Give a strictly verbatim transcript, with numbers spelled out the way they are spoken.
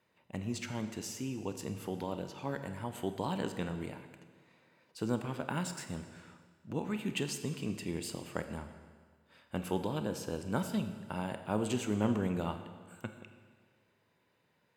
And he's trying to see what's in Fudala's heart and how Fudala is going to react. So then the Prophet asks him, what were you just thinking to yourself right now? And Fudala says, nothing. I, I was just remembering God.